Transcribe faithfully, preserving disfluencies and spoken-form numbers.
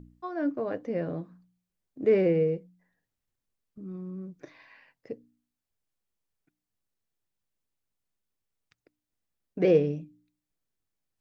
서운할 것 같아요. 네. 음. 그 네.